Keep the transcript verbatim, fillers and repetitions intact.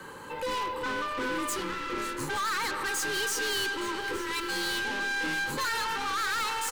赶快回家，欢欢喜喜过个年，欢欢